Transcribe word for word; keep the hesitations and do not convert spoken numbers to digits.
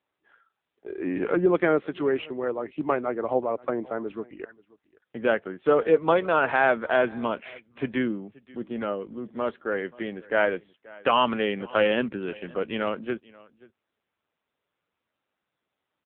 you're looking at a situation where like he might not get a whole lot of playing time his rookie year. Exactly. So it might not have as much to do with, you know, Luke Musgrave being this guy that's dominating the tight end position, but, you know, just